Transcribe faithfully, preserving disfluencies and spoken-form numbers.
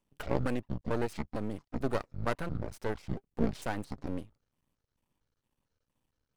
ꯈꯔ ꯃꯅꯤꯄꯨꯔ ꯄꯣꯂꯤꯁꯤ ꯇꯝꯃꯤ ꯑꯗꯨꯒ ꯕꯇꯟ ꯃꯥꯁꯇꯔꯁꯤ ꯄꯣꯜ ꯁꯥꯏꯟꯁꯁꯤ ꯇꯝꯃꯤ